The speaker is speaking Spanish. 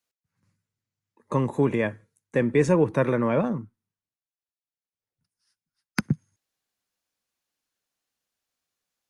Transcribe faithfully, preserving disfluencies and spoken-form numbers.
Con Julia, ¿te empieza a gustar la nueva?